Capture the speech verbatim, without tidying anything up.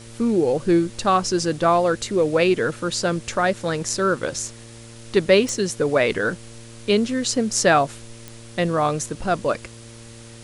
fool who tosses a dollar to a waiter for some trifling service, debases the waiter, injures himself, and wrongs the public.